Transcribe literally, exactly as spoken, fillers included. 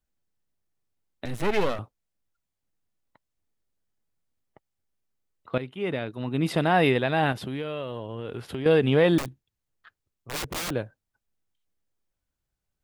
¿En serio? Cualquiera, como que no hizo nadie, de la nada subió, subió de nivel. Re piola.